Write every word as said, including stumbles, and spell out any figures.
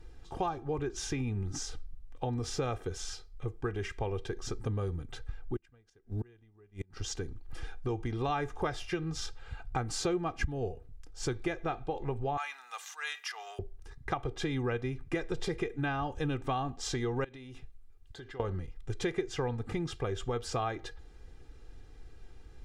quite what it seems on the surface of British politics at the moment, which makes it really, really interesting. There'll be live questions and so much more. So get that bottle of wine in the fridge or cup of tea ready. Get the ticket now in advance so you're ready to join me. The tickets are on the King's Place website.